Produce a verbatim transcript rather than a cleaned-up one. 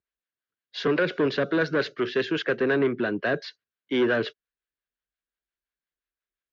Són responsables dels processos que tenen implantats i dels